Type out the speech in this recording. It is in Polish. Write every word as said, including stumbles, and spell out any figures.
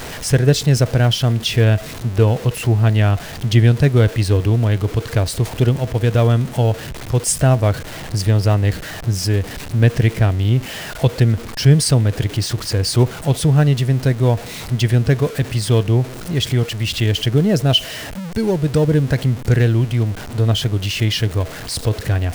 Serdecznie zapraszam Cię do odsłuchania dziewiątego epizodu mojego podcastu, w którym opowiadałem o podstawach związanych z metrykami, o tym, czym są metryki sukcesu. Odsłuchanie dziewiątego, dziewiątego epizodu, jeśli oczywiście jeszcze go nie znasz, byłoby dobrym takim preludium do naszego dzisiejszego spotkania.